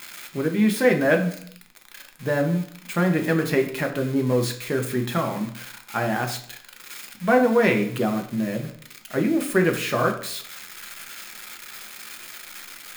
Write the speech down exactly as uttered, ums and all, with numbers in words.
Whatever you say, Ned. Then, trying to imitate Captain Nemo's carefree tone, I asked, "By the way, gallant Ned, are you afraid of sharks?"